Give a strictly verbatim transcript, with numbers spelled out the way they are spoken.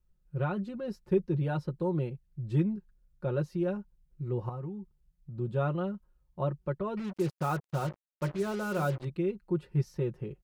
राज्य में स्थित रियासतों में जींद, कलसिया, लोहारू, दुजाना और पटौदी के साथ साथ पटियाला राज्य के कुछ हिस्से थे।